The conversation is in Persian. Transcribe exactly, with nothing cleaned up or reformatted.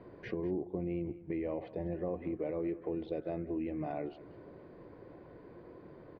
شروع کنیم به یافتن راهی برای پل زدن روی مرز.